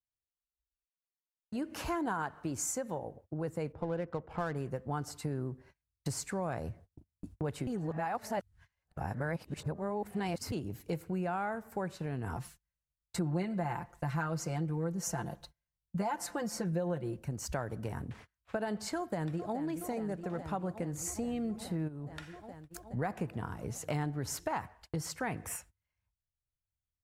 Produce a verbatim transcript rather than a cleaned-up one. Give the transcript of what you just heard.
You cannot be civil with a political party that wants to destroy what you do. If we are fortunate enough to win back the House and or the Senate, that's when civility can start again. But until then, the only thing that the Republicans seem to recognize and respect is strength.